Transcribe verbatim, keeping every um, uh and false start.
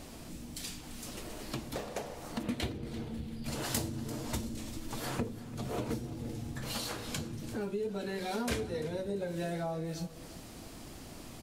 अब ये बनेगा ना, वो देखने में लग जाएगा आगे से।